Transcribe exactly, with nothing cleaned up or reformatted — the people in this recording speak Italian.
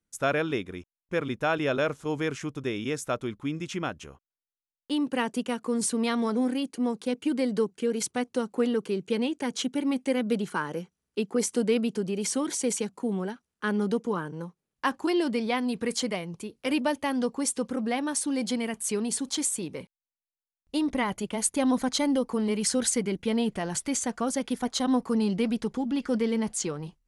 Stare allegri. Per l'Italia l'Earth Overshoot Day è stato il quindici maggio. In pratica consumiamo ad un ritmo che è più del doppio rispetto a quello che il pianeta ci permetterebbe di fare, e questo debito di risorse si accumula, anno dopo anno, a quello degli anni precedenti, ribaltando questo problema sulle generazioni successive. In pratica stiamo facendo con le risorse del pianeta la stessa cosa che facciamo con il debito pubblico delle nazioni.